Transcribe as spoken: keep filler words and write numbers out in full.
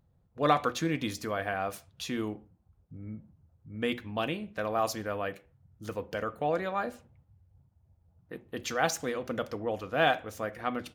what opportunities do I have to m- make money that allows me to like live a better quality of life? It, it drastically opened up the world of that with like how much